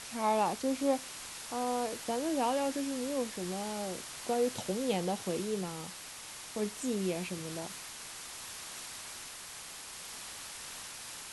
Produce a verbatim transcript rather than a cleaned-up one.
好了，就是，呃，咱们聊聊，就是你有什么关于童年的回忆吗？或者记忆啊什么的？